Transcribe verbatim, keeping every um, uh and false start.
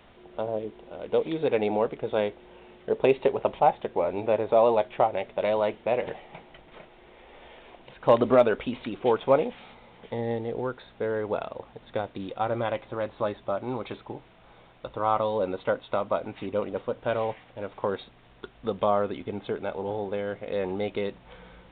I uh, don't use it anymore because I replaced it with a plastic one that is all electronic that I like better. It's called the Brother P C four twenty, and it works very well. It's got the automatic thread slice button, which is cool, the throttle and the start-stop button, so you don't need a foot pedal, and of course the bar that you can insert in that little hole there and make it